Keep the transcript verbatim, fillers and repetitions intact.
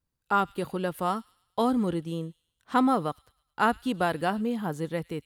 آپ کے خلفاء اور مریدین ہمہ وقت آپ کی بارگاہ میں حاضر رہتے ۔